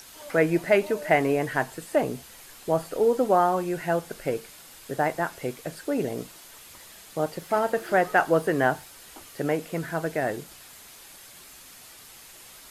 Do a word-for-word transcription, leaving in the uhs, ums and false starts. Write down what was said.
where you paid your penny and had to sing, whilst all the while you held the pig, without that pig a-squealing. Well, to Father Fred that was enough to make him have a go.